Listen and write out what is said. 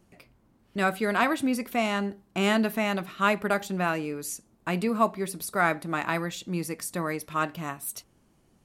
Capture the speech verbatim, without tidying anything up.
Now, if you're an Irish music fan and a fan of high production values, I do hope you're subscribed to my Irish Music Stories podcast.